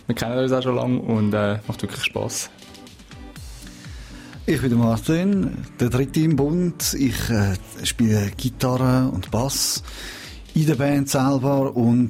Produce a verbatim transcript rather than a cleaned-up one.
Wir kennen uns auch schon lange und äh, macht wirklich Spass. Ich bin der Martin, der dritte im Bund. Ich äh, spiele Gitarre und Bass in der Band selber und